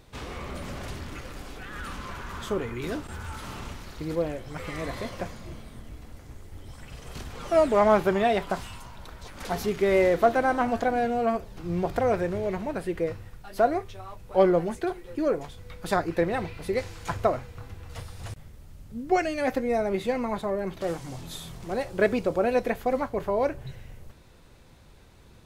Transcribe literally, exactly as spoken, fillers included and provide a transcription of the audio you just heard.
¿Ha sobrevivido? ¿Qué tipo de imaginera es esta? Bueno, pues vamos a terminar y ya está. Así que falta nada más mostrarme de nuevo los, mostraros de nuevo los mods, así que salgo, os lo muestro y volvemos. O sea, y terminamos, así que hasta ahora. Bueno, y una vez terminada la misión, vamos a volver a mostrar los mods, ¿vale? Repito, ponerle tres formas, por favor.